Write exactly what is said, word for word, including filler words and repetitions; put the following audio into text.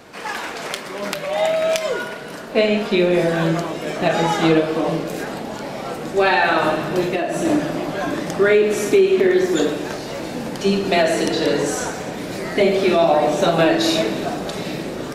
Thank you, Aaron. That was beautiful. Wow, we've got some great speakers with deep messages. Thank you all so much.